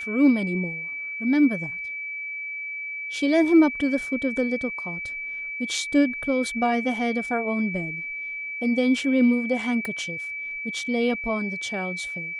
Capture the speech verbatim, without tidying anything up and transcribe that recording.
left room anymore. Remember that." She led him up to the foot of the little cot, which stood close by the head of her own bed, and then she removed a handkerchief which lay upon the child's face.